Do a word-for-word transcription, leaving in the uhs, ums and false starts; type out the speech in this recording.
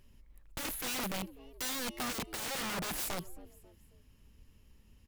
ਪਰ ਫਿਰ ਵੀ ਇਹ ਇੱਕ ਵਿਕਲਪ ਹੁੰਦਾ ਸੀ।